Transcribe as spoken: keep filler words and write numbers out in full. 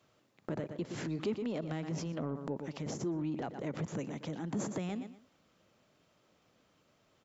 But uh, if you give me a magazine or a book, I can still read up everything. I can understand